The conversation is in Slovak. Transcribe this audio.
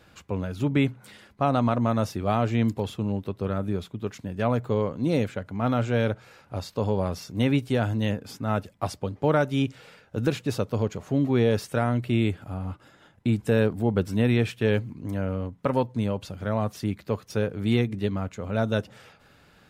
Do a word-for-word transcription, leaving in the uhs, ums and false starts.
už plné zuby. Pána Marmana si vážim, posunul toto rádio skutočne ďaleko. Nie je však manažér a z toho vás nevyťahne, snáď aspoň poradí. Držte sa toho, čo funguje, stránky a í té vôbec neriešte. Prvotný obsah relácií, kto chce, vie, kde má čo hľadať.